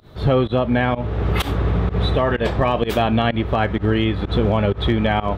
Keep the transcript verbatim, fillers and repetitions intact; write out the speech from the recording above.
This hose up now. Started at probably about ninety-five degrees. It's at one oh two now.